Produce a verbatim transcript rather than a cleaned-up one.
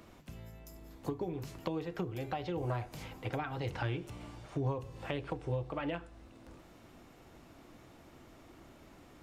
Cuối cùng tôi sẽ thử lên tay chiếc đồng hồ này để các bạn có thể thấy phù hợp hay không phù hợp các bạn nhé.